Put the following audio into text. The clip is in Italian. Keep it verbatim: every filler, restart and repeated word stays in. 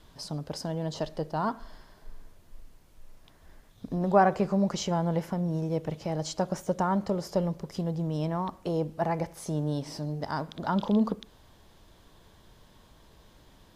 sono persone di una certa età. Guarda che comunque ci vanno le famiglie perché la città costa tanto, l'ostello un pochino di meno e ragazzini hanno comunque